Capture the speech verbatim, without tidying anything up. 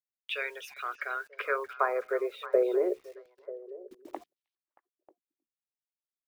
Jonas Parker killed by a British bayonet.